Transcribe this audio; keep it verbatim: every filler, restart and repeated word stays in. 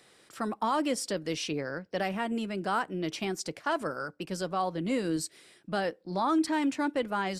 from August of this year that I hadn't even gotten a chance to cover because of all the news. But longtime Trump advisor